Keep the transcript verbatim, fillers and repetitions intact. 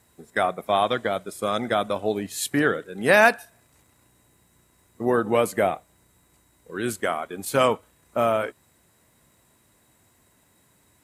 It's God the Father, God the Son, God the Holy Spirit. And yet, the Word was God, or is God. And so, uh,